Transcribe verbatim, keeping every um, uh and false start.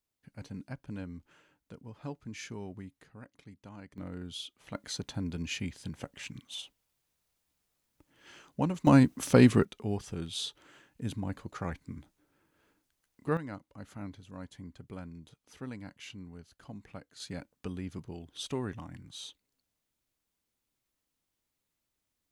at an eponym that will help ensure we correctly diagnose flexor tendon sheath infections. One of my favourite authors is Michael Crichton. Growing up, I found his writing to blend thrilling action with complex yet believable storylines.